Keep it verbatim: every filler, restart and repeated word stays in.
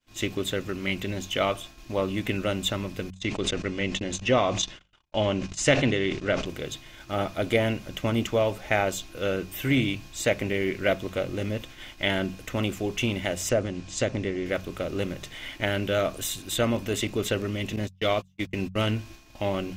S Q L Server maintenance jobs? Well, you can run some of the S Q L Server maintenance jobs on secondary replicas. Uh, again, twenty twelve has uh, three secondary replica limit, and twenty fourteen has seven secondary replica limit. And uh, some of the S Q L Server maintenance jobs you can run on